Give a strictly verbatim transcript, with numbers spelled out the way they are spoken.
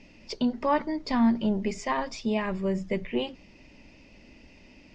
The most important town in Bisaltia was the Greek